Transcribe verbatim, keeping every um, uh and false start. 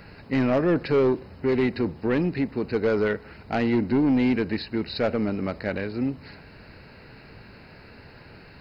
In order to really to bring people together, and you do need a dispute settlement mechanism,